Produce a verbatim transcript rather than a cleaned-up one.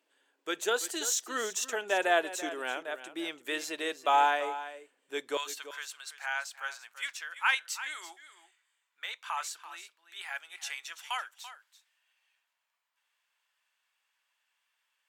But just as Scrooge turned that attitude around after being visited by the ghost of Christmas past, present, and future, I too may possibly be having a change of heart.